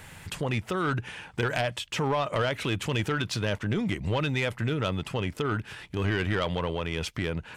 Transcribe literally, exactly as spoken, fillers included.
twenty-third, they're at Toronto, or actually the twenty-third, it's an afternoon game. One in the afternoon on the twenty-third. You'll hear it here on one oh one E S P N